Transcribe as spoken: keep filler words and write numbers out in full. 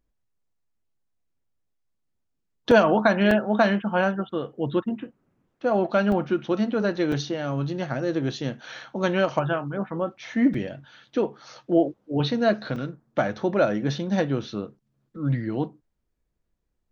对啊，我感觉我感觉就好像就是我昨天就，对啊，我感觉我就昨天就在这个线，我今天还在这个线，我感觉好像没有什么区别。就我我现在可能摆脱不了一个心态，就是旅游